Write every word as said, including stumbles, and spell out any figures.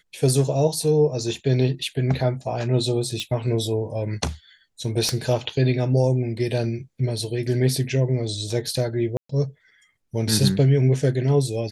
Ich versuche auch so, also ich bin nicht, ich bin in keinem Verein oder sowas, ich mache nur so, ähm, so ein bisschen Krafttraining am Morgen und gehe dann immer so regelmäßig joggen, also so sechs Tage die Woche. Und es ist bei Mhm. mir ungefähr genauso.